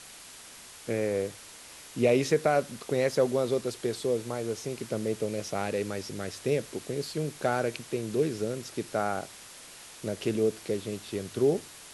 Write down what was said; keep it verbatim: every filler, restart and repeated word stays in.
É. E aí você tá, conhece algumas outras pessoas mais assim que também estão nessa área aí mais, mais tempo? Eu conheci um cara que tem dois anos que tá naquele outro que a gente entrou.